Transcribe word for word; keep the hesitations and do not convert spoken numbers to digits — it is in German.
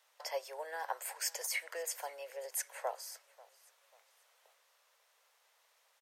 Bataillone am Fuß des Hügels von Neville's Cross.